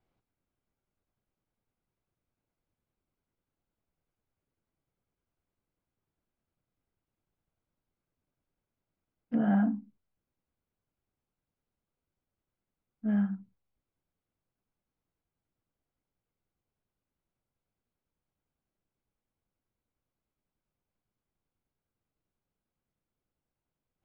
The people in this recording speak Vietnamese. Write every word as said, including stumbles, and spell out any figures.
Vâng, vâng,